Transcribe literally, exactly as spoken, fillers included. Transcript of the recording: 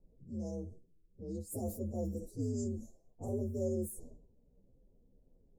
you know, yourself as the team, all of those